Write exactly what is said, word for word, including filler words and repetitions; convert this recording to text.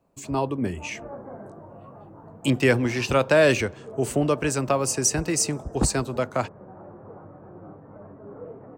no final do mês. Em termos de estratégia, o fundo apresentava sessenta e cinco por cento da carteira